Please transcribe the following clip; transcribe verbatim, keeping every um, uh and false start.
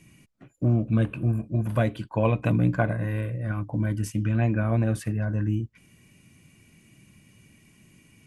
O, como é que, o, o Vai Que Cola também, cara, é, é uma comédia, assim, bem legal, né? O seriado ali.